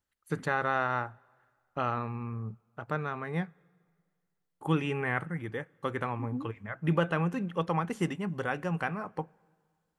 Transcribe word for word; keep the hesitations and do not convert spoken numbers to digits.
secara em, apa namanya kuliner gitu ya. Kalau kita ngomongin Mhm. kuliner di Batam itu otomatis jadinya beragam karena pe-